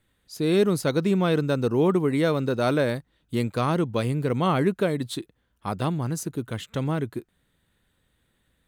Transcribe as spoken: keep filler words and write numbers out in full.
சேறும் சகதியுமா இருந்த அந்த ரோடு வழியா வந்ததால என் காரு பயங்கரமா அழுக்காயிடுச்சு, அதான் மனசுக்கு கஷ்டமா இருக்கு.